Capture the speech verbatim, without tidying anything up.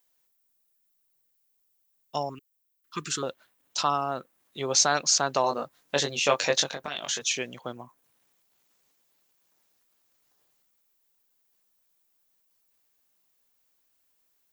哦，会比如说它有个三三刀的，但是你需要开车开半小时去，你会吗？